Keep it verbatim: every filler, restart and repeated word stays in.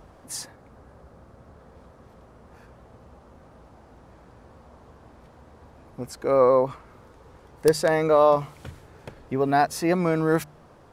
Let's go this angle. You will not see a moonroof.